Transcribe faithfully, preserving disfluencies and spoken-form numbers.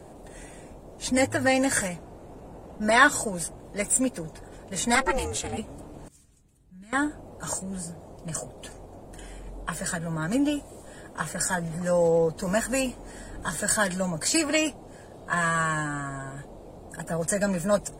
שני תווי נכה, מאה אחוז לצמיתות, לשני הפנים שלי, מאה אחוז נכות. אף אחד לא מאמין לי, אף אחד לא תומך בי, אף אחד לא מקשיב לי. אה... אתה רוצה גם לבנות